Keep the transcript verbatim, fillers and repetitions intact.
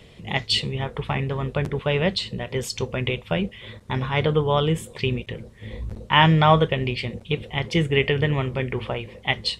H, we have to find the one point two five H, that is two point eight five, and height of the wall is three meter. And now the condition, if H is greater than one point two five H,